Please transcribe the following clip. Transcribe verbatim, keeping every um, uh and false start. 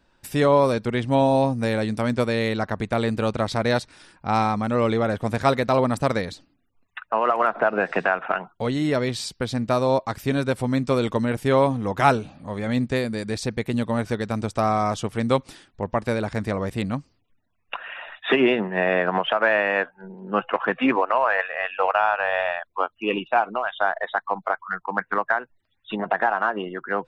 C E O de Turismo del Ayuntamiento de la capital, entre otras áreas, a Manuel Olivares. Concejal, ¿qué tal? Buenas tardes. Hola, buenas tardes. ¿Qué tal, Fran? Hoy habéis presentado acciones de fomento del comercio local, obviamente, de, de ese pequeño comercio que tanto está sufriendo por parte de la Agencia Albaicín, ¿no? Sí, eh, como sabes, nuestro objetivo, ¿no? El, el lograr eh, pues fidelizar, ¿no? Esa, esas compras con el comercio local sin atacar a nadie. Yo creo